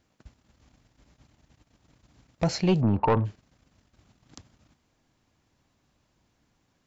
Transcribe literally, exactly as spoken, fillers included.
Последний кон